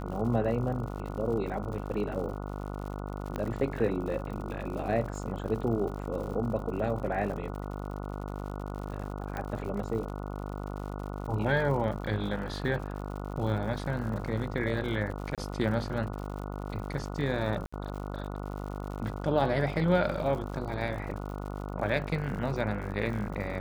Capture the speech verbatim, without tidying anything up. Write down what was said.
ان هم دايما يقدروا يلعبوا في الفريق الاول. ده الفكر اللي اياكس نشرته في اوروبا كلها وفي العالم يمكن حتى في اللمسيه. والله هو اللمسية ومثلا أكاديمية الريال كاستيا مثلا، كاستيا بتطلع لعيبة حلوة اه بتطلع لعيبة حلوة، ولكن نظرا لأن